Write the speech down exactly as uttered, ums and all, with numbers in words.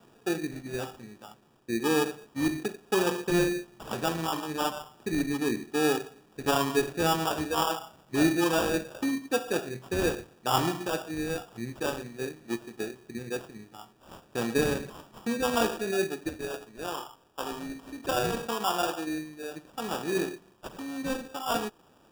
설계되었습니다. 그리고 이 스포 옆에 바닷나무가 흐르고 있고 그 가운데 새한마리가 일보라에 숨잡혔을 때 나뭇가지의 일자리를 모습을 그려냈습니다. 그런데 신경 말씀을 듣게 되었으면 바로 이 시자에서 말하는 하나를 신경 상황을